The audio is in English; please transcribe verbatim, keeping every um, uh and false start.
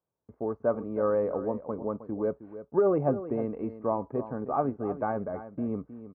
four point seven E R A, a one point one two whip, really has been a strong pitcher, and it's obviously a Diamondbacks team